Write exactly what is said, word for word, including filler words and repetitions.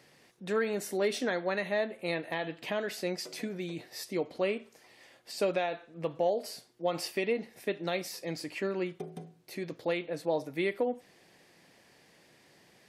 During installation, I went ahead and added countersinks to the steel plate so that the bolts, once fitted, fit nice and securely to the plate as well as the vehicle.